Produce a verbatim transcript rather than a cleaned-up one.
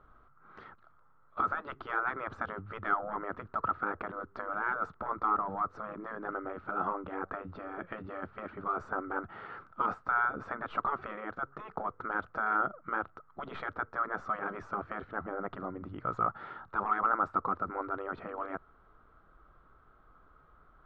Az egyik ilyen legnépszerűbb videó, ami a TikTokra felkerült tőle, az pont arról volt szó, hogy egy nő nem emeli fel a hangját egy, egy férfival szemben. Azt uh, szerinted sokan félreértették ott, mert, uh, mert úgy is értette, hogy ne szóljál vissza a férfinak, mert neki van mindig igaza. Te valójában nem azt akartad mondani, hogyha jól ért.